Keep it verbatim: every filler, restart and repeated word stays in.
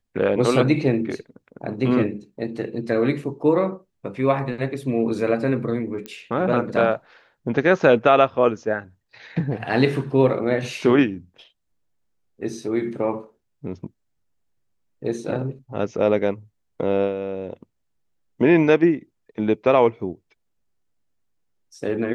نقول بص لك. هديك انت هديك امم انت انت انت لو ليك في الكوره، ففي واحد هناك اسمه زلاتان ابراهيموفيتش، البلد انت بتاعته. انت كده سألت عليها خالص يعني. عليه في الكوره ماشي. السويد. السويد برافو. اسال. هسألك انا. آه... مين النبي اللي ابتلعه الحوت؟ سيدنا